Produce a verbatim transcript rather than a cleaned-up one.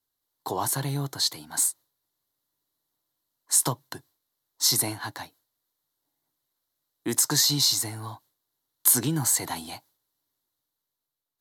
壊されようとしています。ストップ、自然破壊。美しい自然を次の世代へ。